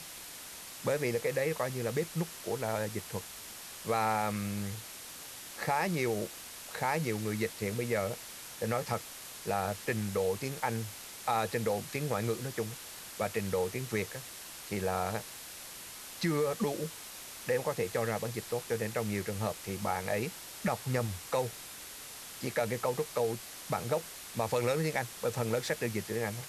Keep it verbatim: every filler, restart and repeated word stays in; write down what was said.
Bởi vì là cái đấy coi như là bếp núc của là dịch thuật. Và khá nhiều khá nhiều người dịch hiện bây giờ, để nói thật là trình độ tiếng Anh, à, trình độ tiếng ngoại ngữ nói chung và trình độ tiếng Việt á, thì là chưa đủ để có thể cho ra bản dịch tốt. Cho nên trong nhiều trường hợp thì bạn ấy đọc nhầm câu, chỉ cần cái câu trúc câu bản gốc, mà phần lớn tiếng Anh, bởi phần lớn sách được dịch từ tiếng Anh đó.